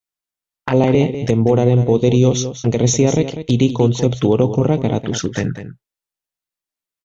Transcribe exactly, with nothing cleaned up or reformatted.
Hala ere, denboraren poderioz, greziarrek hiri kontzeptu orokorra garatu zuten.